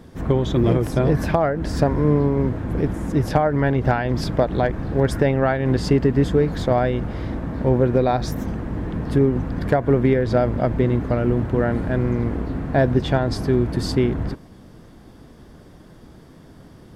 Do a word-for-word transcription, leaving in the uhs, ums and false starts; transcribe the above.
Of course, in the it's, hotel. It's hard. Some it's it's hard many times, but like we're staying right in the city this week, so I over the last two couple of years I've I've been in Kuala Lumpur and, and had the chance to to see it.